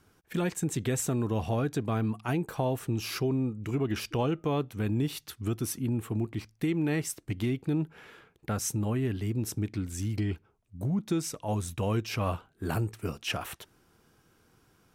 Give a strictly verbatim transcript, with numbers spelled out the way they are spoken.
Vielleicht sind Sie gestern oder heute beim Einkaufen schon drüber gestolpert. Wenn nicht, wird es Ihnen vermutlich demnächst begegnen. Das neue Lebensmittelsiegel Gutes aus deutscher Landwirtschaft.